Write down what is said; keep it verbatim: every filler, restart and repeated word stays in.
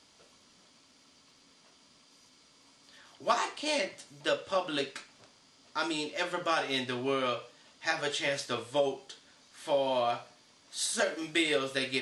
Why can't the public, I mean everybody in the world, have a chance to vote for certain bills that get